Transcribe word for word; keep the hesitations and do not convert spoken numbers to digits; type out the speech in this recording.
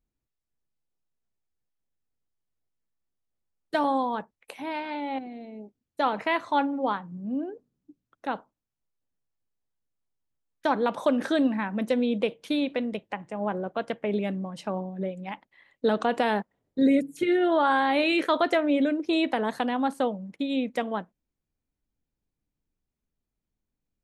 จอดแค่จอดแค่คอนหวันกับจอดรับคนขึ้นค่ะมันจะมีเด็กที่เป็นเด็กต่างจังหวัดแล้วก็จะไปเรียนมอชออะไรอย่างเงี้ยแล้วก็จะลิสต์ชื่อไว้เขาก็จะมีรุ่นพี่แต่ละคณะมาส่งที่จังหวัด